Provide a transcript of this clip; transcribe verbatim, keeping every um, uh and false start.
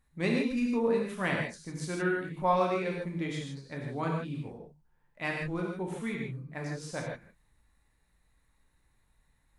Many people in France consider equality of conditions as one evil, and political freedom as a second.